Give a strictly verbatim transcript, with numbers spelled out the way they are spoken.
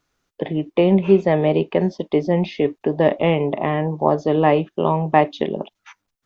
retained his American citizenship to the end and was a lifelong bachelor.